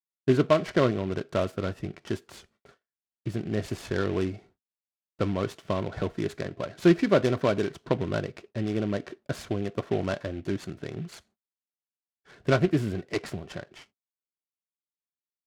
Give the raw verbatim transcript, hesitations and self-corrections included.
there's a bunch going on that it does that I think just isn't necessarily the most fun or healthiest gameplay. So if you've identified that it's problematic and you're going to make a swing at the format and do some things, then I think this is an excellent change.